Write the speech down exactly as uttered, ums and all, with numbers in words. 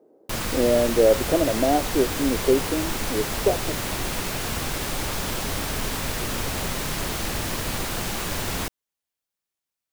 And uh, becoming a master of communication is such a